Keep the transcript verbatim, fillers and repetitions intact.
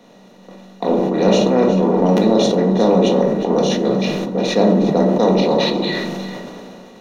El pollastre normalment es trenca a les articulacions, deixant intacte els ossos.